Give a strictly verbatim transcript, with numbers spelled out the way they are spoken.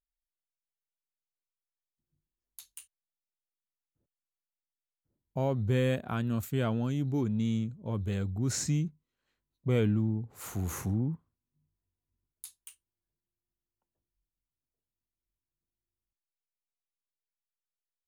Ọbẹ̀ àyànfẹ́ àwọn Ìgbò ni ọbẹ̀ ẹ̀gúsí pẹ̀lú fùfú.